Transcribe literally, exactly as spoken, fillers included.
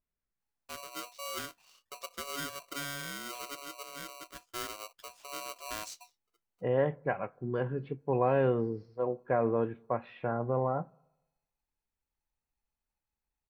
É, cara, começa tipo lá, é um casal de fachada lá.